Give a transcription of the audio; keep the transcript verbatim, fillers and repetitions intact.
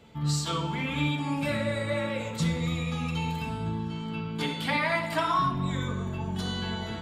So engaging, it can't calm you.